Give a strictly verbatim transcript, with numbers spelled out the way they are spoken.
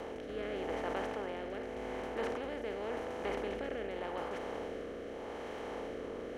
sequía y desabasto de agua, los clubes de golf despilfarran el agua